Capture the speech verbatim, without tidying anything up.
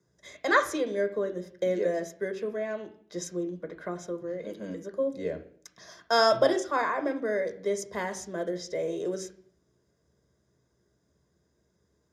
And I see a miracle in the in yes. the spiritual realm, just waiting for the crossover in mm-hmm. the physical. Yeah. Uh, but it's hard. I remember this past Mother's Day, it was